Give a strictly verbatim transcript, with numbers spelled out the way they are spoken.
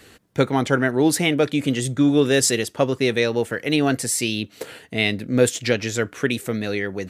Pokemon Tournament Rules Handbook. You can just Google this. It is publicly available for anyone to see, and most judges are pretty familiar with